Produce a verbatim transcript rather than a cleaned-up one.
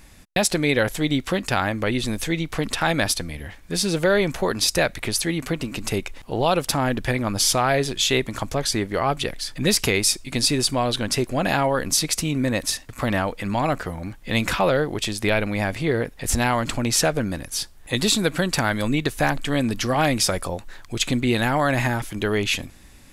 Estimate our three D print time by using the three D print time estimator. This is a very important step because three D printing can take a lot of time depending on the size, shape, and complexity of your objects. In this case, you can see this model is going to take one hour and sixteen minutes to print out in monochrome, and in color, which is the item we have here, it's an hour and twenty-seven minutes. In addition to the print time, you'll need to factor in the drying cycle, which can be an hour and a half in duration.